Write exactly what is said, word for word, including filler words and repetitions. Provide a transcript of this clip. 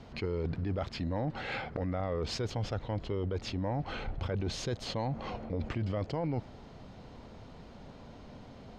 des bâtiments. On a sept cent cinquante bâtiments, près de sept cents ont plus de vingt ans. Donc